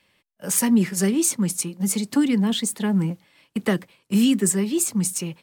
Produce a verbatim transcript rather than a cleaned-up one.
самих зависимостей на территории нашей страны. Итак, виды зависимости